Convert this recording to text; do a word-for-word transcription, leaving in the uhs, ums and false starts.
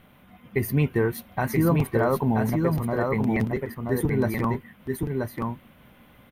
Smithers ha sido mostrado como una persona dependiente de su relación de su relación